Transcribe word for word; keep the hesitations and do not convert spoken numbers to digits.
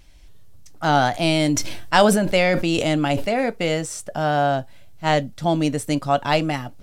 Uh, and I was in therapy, and my therapist uh, had told me this thing called I MAP.